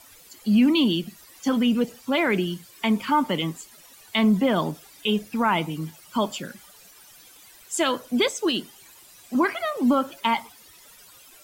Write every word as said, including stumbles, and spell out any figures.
you need to lead with clarity and confidence and build a thriving culture. So this week, we're going to look at